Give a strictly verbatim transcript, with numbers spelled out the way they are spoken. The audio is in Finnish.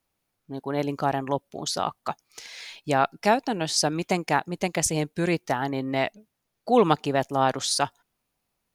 niin kuin elinkaaren loppuun saakka. Ja käytännössä, mitenkä, mitenkä siihen pyritään, niin ne kulmakivet laadussa